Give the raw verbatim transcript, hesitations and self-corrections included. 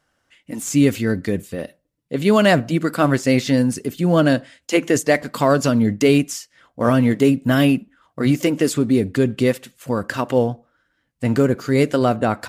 and see if you're a good fit. If you want to have deeper conversations, if you want to take this deck of cards on your dates or on your date night, or you think this would be a good gift for a couple, then go to create the love dot